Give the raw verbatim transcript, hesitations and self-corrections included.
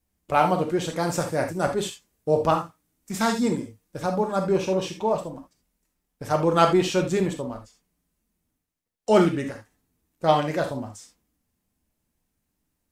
Πράγμα το οποίο σε κάνει σαν θεατή να πεις, όπα, τι θα γίνει. Δεν θα μπορεί να μπει ο Σόλο Σικόα στο μάτς. Δεν θα μπορεί να μπει ο Τζίμι στο μάτς. Όλοι μπήκαν κανονικά στο μάτς.